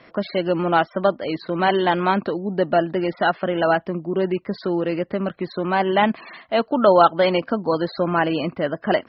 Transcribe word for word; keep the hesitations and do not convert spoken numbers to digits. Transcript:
ka sheegay munaasabad ay Somaliland maanta ugu dabaaldegayso afar iyo labaatan guuradii ka soo wareegatay markii Somaliland ay ku dhawaaqday inay ka gooday Soomaaliya inteeda kale